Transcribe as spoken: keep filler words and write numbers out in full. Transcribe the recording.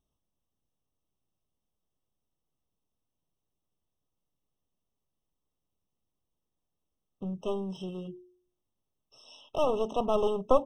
Entendi. É, eu já trabalhei em todo